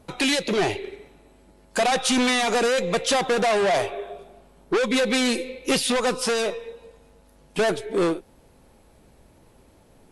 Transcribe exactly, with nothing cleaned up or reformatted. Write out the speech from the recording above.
अक़लियत में कराची में अगर एक बच्चा पैदा हुआ है, वो भी अभी इस वक्त से